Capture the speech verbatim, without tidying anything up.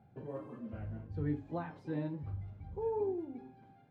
Work in the background. So he flaps in. Woo!